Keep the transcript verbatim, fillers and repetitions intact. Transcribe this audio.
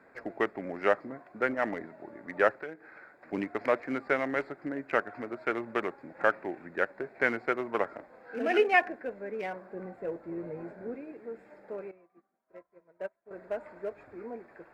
което можахме да няма избори. Видяхте, по никакъв начин не се намесахме и чакахме да се разберат. Но както видяхте, те не се разбраха. Има ли някакъв вариант да не се отиде на избори във втория или третия мандат? Според вас изобщо има ли такъв